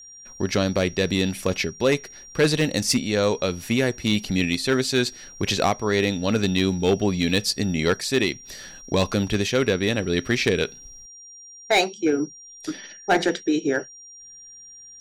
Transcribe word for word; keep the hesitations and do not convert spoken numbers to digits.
We're joined by Debian Fletcher Blake, President and C E O of V I P Community Services, which is operating one of the new mobile units in New York City. Welcome to the show, Debian. I really appreciate it. Thank you. Pleasure to be here.